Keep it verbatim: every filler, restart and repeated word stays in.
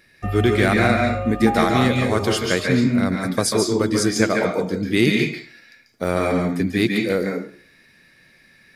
Ich würde gerne mit dir, Dani, heute sprechen, ähm, etwas so über diese Therapie, den Weg, äh, den Weg, äh,